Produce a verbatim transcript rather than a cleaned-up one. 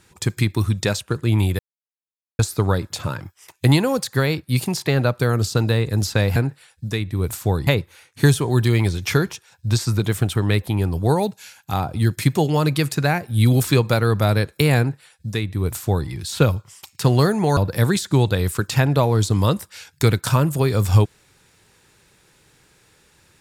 to people who desperately need it. Just the right time. And you know what's great? You can stand up there on a Sunday and say, and they do it for you. Hey, here's what we're doing as a church. This is the difference we're making in the world. Uh, your people want to give to that. You will feel better about it, and they do it for you. So to learn more, every school day for ten dollars a month, go to Convoy of Hope.